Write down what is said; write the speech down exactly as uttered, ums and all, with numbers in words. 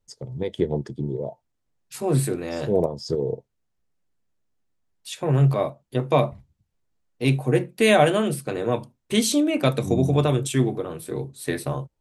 すからね、基本的には。そうですよね。そうなんですよ。しかもなんか、やっぱ、え、これってあれなんですかね。まあ、ピーシー メーカーってほぼほぼ多うん。分中国なんですよ、生産。